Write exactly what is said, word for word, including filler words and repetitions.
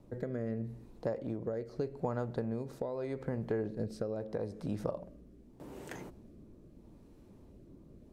I recommend that you right click one of the new Follow Your printers and select as default.